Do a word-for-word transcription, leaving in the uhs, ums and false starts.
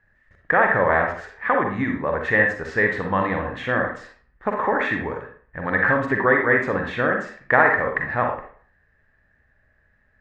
Geico asks, how would you love a chance to save some money on insurance? Of course you would. And when it comes to great rates on insurance, Geico can help.